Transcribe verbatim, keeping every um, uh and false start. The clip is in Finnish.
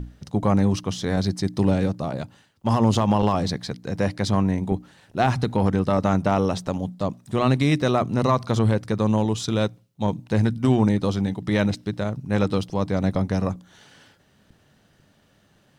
että kukaan ei usko siihen ja sitten siitä tulee jotain ja mä haluan samanlaiseksi, että et ehkä se on niinku lähtökohdilta jotain tällaista, mutta kyllä ainakin itsellä ne ratkaisuhetket on ollut silleen, että mä oon tehnyt duunia tosi niinku pienestä pitää neljätoistavuotiaan ekan kerran